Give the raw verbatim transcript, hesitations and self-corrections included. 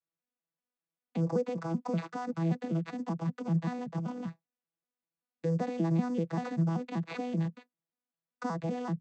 En kuitenkaan koskaan ajatellut sen tapahtuvan tällä tavalla. Ympärilläni on likaisen valkeat seinät. Kaatelella